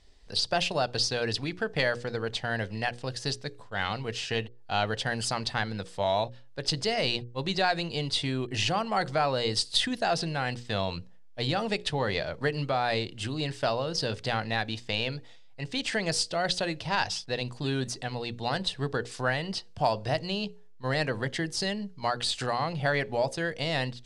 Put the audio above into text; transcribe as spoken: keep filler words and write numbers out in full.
The special episode as we prepare for the return of Netflix's The Crown, which should uh, return sometime in the fall. But today, we'll be diving into Jean-Marc Vallée's two thousand nine film, A Young Victoria, written by Julian Fellowes of Downton Abbey fame, and featuring a star-studded cast that includes Emily Blunt, Rupert Friend, Paul Bettany, Miranda Richardson, Mark Strong, Harriet Walter, and